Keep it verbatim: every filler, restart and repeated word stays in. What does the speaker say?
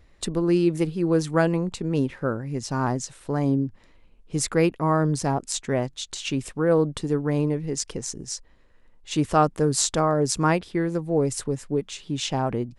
to believe that he was running to meet her, his eyes aflame, his great arms outstretched. She thrilled to the rain of his kisses. She thought those stars might hear the voice with which he shouted,